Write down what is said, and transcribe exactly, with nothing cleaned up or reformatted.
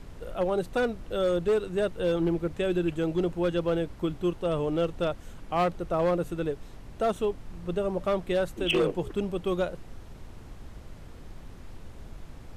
افغانستان ډېر زیات نیمګړتیاوې د جنګونو په وجه باندې کلتور ته هنر ته آرټ ته تاوان رسېدلی تاسو په دغه مقام کې یاست د پښتون په توګه